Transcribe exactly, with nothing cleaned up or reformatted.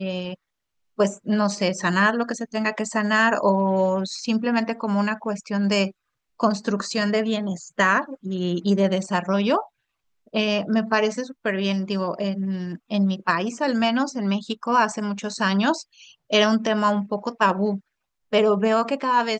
eh, pues no sé, sanar lo que se tenga que sanar o simplemente como una cuestión de construcción de bienestar y, y de desarrollo. Eh, me parece súper bien, digo, en, en mi país, al menos en México, hace muchos años, era un tema un poco tabú, pero veo que cada vez